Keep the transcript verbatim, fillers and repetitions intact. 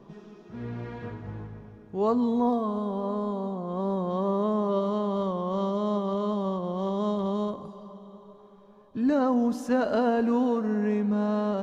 والله لو سألوا الرمال